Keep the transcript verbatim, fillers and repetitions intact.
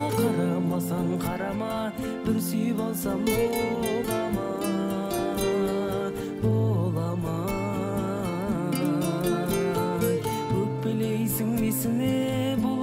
Карамасаң карама, бір сүйіп алсам болама, болама. Өкпелейсің несіне?